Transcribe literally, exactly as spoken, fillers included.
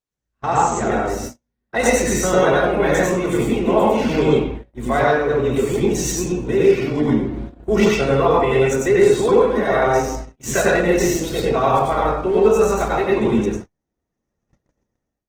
raciais. A inscrição ela começa no dia vinte e nove de junho e vai até o dia vinte e cinco de julho, custando apenas dezoito reais e setenta e cinco centavos para todas as categorias.